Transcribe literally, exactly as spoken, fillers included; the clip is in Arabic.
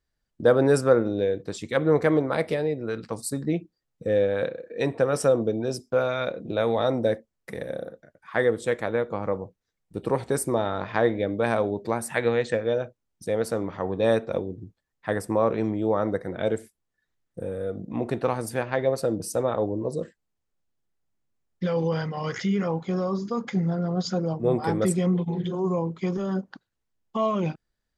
ده بالنسبة للتشيك. قبل ما أكمل معاك يعني التفاصيل دي، آه، أنت مثلا بالنسبة لو عندك آه، حاجة بتشيك عليها كهرباء، بتروح تسمع حاجة جنبها وتلاحظ حاجة وهي شغالة، زي مثلا المحولات أو حاجة اسمها ار ام يو عندك، أنا عارف. آه، ممكن تلاحظ فيها حاجة مثلا بالسمع أو بالنظر. لو مواتير أو كده قصدك، إن أنا مثلا لو ممكن عندي مثلا. جنب موتور أو كده. اه يعني